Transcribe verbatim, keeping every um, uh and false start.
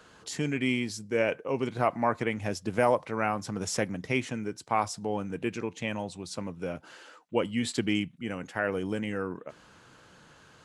opportunities that over-the-top marketing has developed around some of the segmentation that's possible in the digital channels with some of the what used to be, you know, entirely linear